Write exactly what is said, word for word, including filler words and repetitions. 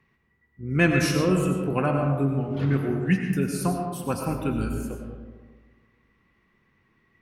Même chose pour l'amendement numéro huit cent soixante-neuf.